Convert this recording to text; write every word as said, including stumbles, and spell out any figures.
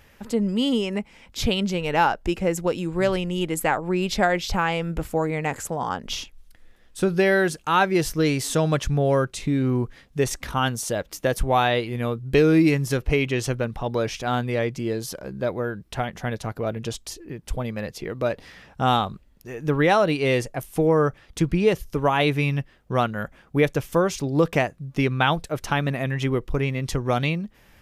often mean changing it up, because what you really need is that recharge time before your next launch. So there's obviously so much more to this concept. That's why, you know, billions of pages have been published on the ideas that we're t- trying to talk about in just twenty minutes here. But um, the reality is, for to be a thriving runner, we have to first look at the amount of time and energy we're putting into running